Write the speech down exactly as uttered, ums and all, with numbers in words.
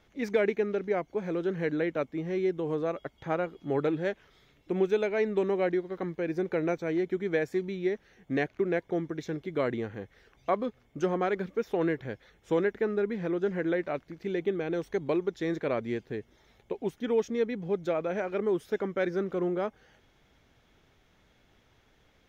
इस गाड़ी के अंदर भी आपको हेलोजन हेडलाइट आती हैं, ये दो हज़ार अठारह मॉडल है। तो मुझे लगा इन दोनों गाड़ियों का कंपैरिजन करना चाहिए, क्योंकि वैसे भी ये नेक टू नेक कंपटीशन की गाड़ियां हैं। अब जो हमारे घर पे सोनेट है, सोनेट के अंदर भी हेलोजन हेडलाइट आती थी, लेकिन मैंने उसके बल्ब चेंज करा दिए थे, तो उसकी रोशनी अभी बहुत ज़्यादा है। अगर मैं उससे कंपैरिजन करूँगा